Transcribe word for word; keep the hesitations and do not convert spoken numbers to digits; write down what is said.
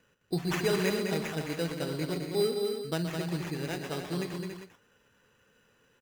Oficialment, els seguidors del Liverpool van ser considerats els únics